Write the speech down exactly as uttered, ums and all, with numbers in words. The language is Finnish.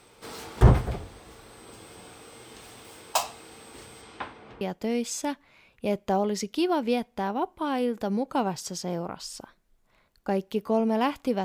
ja töissä ja että olisi kiva viettää vapaa-ilta mukavassa seurassa. Kaikki kolme lähtivät